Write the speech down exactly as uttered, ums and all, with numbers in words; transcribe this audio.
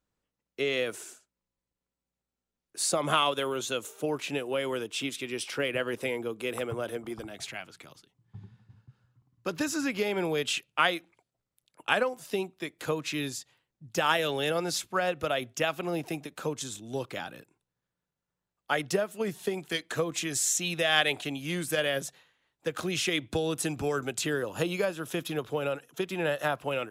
if somehow there was a fortunate way where the Chiefs could just trade everything and go get him and let him be the next Travis Kelce. But this is a game in which I I don't think that coaches dial in on the spread, but I definitely think that coaches look at it. I definitely think that coaches see that and can use that as the cliche bulletin board material. Hey, you guys are fifteen, a point on, fifteen and a half point under.